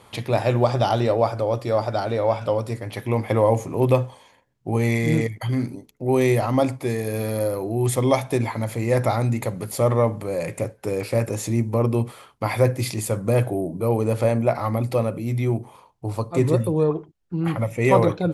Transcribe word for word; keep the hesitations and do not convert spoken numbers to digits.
شكلها حلو، واحده عاليه وواحده واطيه، واحده عاليه وواحده واطيه، كان شكلهم حلو قوي في الاوضه. و... مم. وعملت آه، وصلحت الحنفيات عندي، كانت بتسرب، آه، كانت فيها تسريب برضو، ما احتجتش لسباك والجو ده فاهم، لا عملته انا بايدي و... وفكيت أب- و... مم. الحنفيه. اتفضل كمل.